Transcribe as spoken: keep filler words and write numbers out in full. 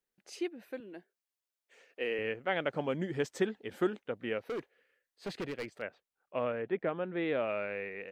tippe følgende? Øh, hver gang der kommer en ny hest til, et føl, der bliver født, så skal det registreres. Og det gør man ved at